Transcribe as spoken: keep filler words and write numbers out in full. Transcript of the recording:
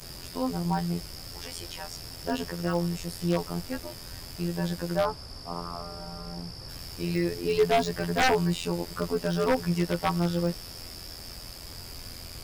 что нормальный уже сейчас. Даже когда он еще съел конфету, или даже когда а, или, или даже когда он еще какой-то жирок где-то там на животе.